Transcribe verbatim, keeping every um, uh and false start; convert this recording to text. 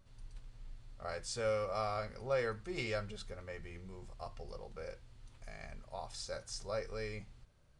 All right, so uh, layer B, I'm just going to maybe move up a little bit and offset slightly.